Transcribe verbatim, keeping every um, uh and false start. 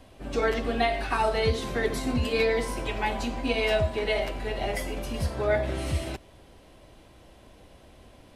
Georgia Gwinnett College for two years to get my G P A up, get a good S A T score.